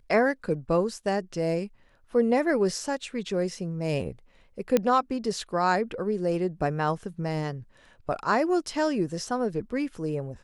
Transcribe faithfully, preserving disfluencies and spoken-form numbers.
Eric could boast that day, for never was such rejoicing made. It could not be described or related by mouth of man, but I will tell you the sum of it briefly and with